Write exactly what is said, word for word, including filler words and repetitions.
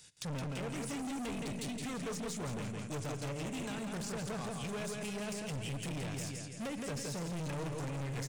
To know everything you need to keep your business running with up to eighty-nine percent off U S P S and G P S. Make the Sony no-brainer